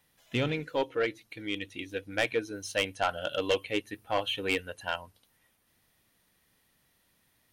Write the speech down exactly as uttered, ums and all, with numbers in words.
The unincorporated communities of Meggers and Saint Anna are located partially in the town.